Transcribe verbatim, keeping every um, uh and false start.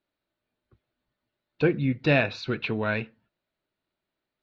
Don't you dare switch away.